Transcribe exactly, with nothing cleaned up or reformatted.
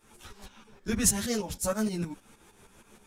Би би саяхан энэ урт цагааны энэ